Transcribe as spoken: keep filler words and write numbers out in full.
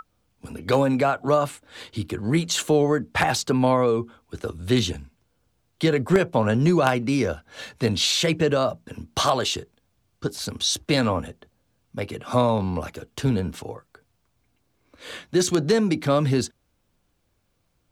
When the going got rough, he could reach forward past tomorrow with a vision. Get a grip on a new idea, then shape it up and polish it. Put some spin on it. Make it hum like a tuning fork. This would then become his